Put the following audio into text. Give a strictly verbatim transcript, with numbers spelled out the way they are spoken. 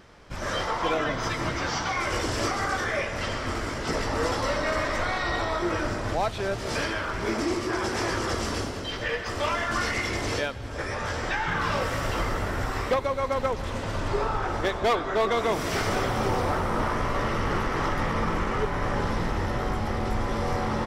Watch it. It's firing. Yep. Go, go, go, go, go. Get, go, go, go, go.